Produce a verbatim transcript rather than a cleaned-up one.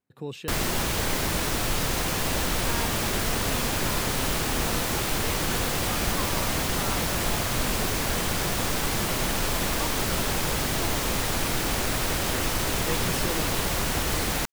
Cool shit. Thank you so much.